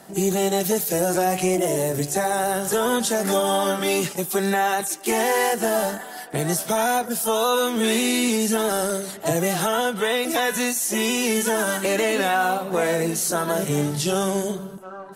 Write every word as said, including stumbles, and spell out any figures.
Even if it feels like it every time, don't check on me if we're not together. And it's probably for a reason. Every heartbreak has its season. It ain't always summer in June.